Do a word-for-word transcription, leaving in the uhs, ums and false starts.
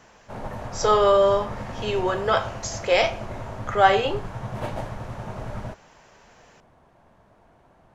So he was not scared, crying.